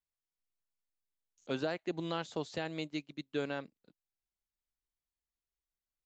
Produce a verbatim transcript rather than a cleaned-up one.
Özellikle bunlar sosyal medya gibi dönem